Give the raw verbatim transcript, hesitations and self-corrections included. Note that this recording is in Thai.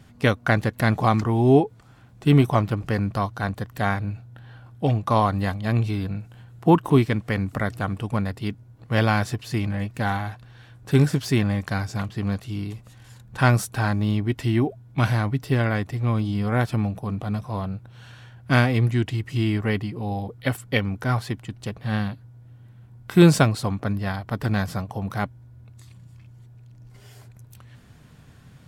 เกี่ยวกับการจัดการความรู้ที่มีความจำเป็นต่อการจัดการองค์กรอย่างยั่งยืนพูดคุยกันเป็นประจำทุกวันอาทิตย์เวลา สิบสี่นาฬิกา ถึง สิบสี่นาฬิกาสามสิบนาที ทางสถานีวิทยุมหาวิทยาลัยเทคโนโลยีราชมงคลพระนคร อาร์ เอ็ม ยู ที พี Radio เอฟ เอ็ม เก้าสิบจุดเจ็ดห้า คลื่นสั่งสมปัญญาพัฒนาสังคมครับ